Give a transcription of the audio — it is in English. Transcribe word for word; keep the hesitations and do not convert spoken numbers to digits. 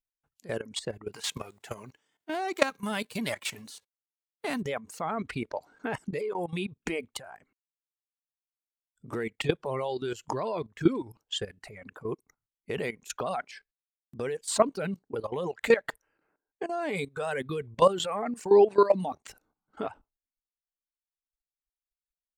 Adams said with a smug tone. I got my connections. And them farm people, they owe me big time. Great tip on all this grog, too, said Tancoat. It ain't Scotch, but it's something with a little kick, and I ain't got a good buzz on for over a month. Huh.